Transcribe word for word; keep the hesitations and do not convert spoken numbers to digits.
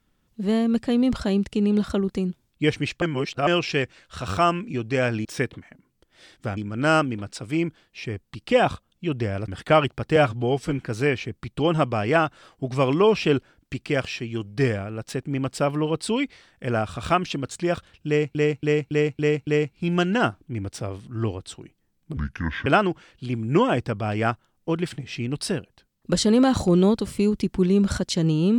ומקיימים חיים תקינים לחלוטין. יש משפט שאומר שחכם יודע לצאת מהם, והמנע ממצבים שפיקח יודע. המחקר התפתח באופן כזה שפתרון הבעיה הוא כבר לא של פיקח שיודע לצאת ממצב לא רצוי, אלא חכם שמצליח ל ל ל ל ל להימנע ממצב לא רצוי. שלנו למנוע את הבעיה עוד לפני שהיא נוצרת. בשנים האחרונות הופיעו טיפולים חדשניים